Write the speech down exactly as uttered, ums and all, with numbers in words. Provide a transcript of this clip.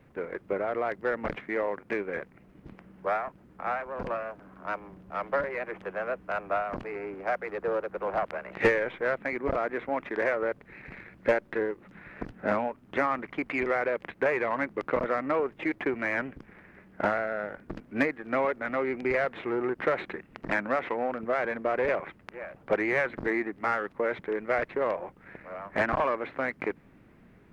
do it, but I'd like very much for you all to do that. Well, I will, uh, I'm I'm very interested in it, and I'll be happy to do it if it'll help any. Yes, I think it will. I just want you to have that, that uh, I want John to keep you right up to date on it, because I know that you two men uh, need to know it, and I know you can be absolutely trusted. And Russell won't invite anybody else. Yes. But he has agreed at my request to invite you all. Well, and all of us think that